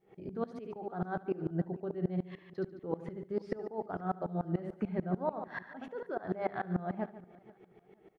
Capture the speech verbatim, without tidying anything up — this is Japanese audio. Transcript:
どうしていこうかなっていうので、ここでねちょっと設定しておこうかなと思うんですけれども、一つはね、あの